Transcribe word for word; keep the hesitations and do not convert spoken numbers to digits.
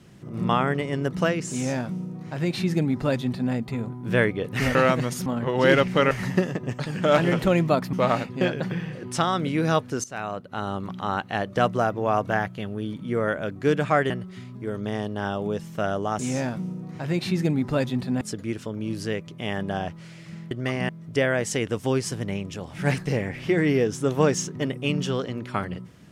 Marn in the place. Yeah. I think she's going to be pledging tonight, too. Very good. Yeah. Her on the smart. Way to put her. one hundred twenty bucks. Yeah. Tom, you helped us out um, uh, at Dub Lab a while back, and we you're a good-hearted, you're a man uh, with uh, lots. Yeah. I think she's going to be pledging tonight. It's a beautiful music, and uh, man, dare I say, the voice of an angel right there. Here he is, the voice, an angel incarnate.